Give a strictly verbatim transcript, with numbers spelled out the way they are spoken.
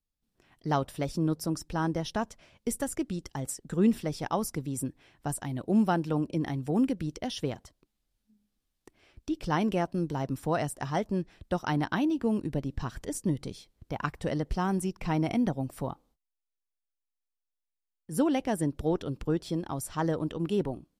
Laut Flächennutzungsplan der Stadt ist das Gebiet als Grünfläche ausgewiesen, was eine Umwandlung in ein Wohngebiet erschwert. Die Kleingärten bleiben vorerst erhalten, doch eine Einigung über die Pacht ist nötig. Der aktuelle Plan sieht keine Änderung vor. So lecker sind Brot und Brötchen aus Halle und Umgebung.